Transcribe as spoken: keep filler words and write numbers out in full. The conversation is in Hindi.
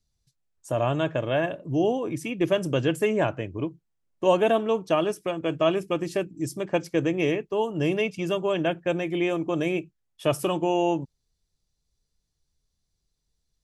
सराहना कर रहा है, वो इसी डिफेंस बजट से ही आते हैं गुरु। तो अगर हम लोग चालीस पैंतालीस प्रतिशत इसमें खर्च कर देंगे तो नई नई चीजों को इंडक्ट करने के लिए, उनको नई शस्त्रों को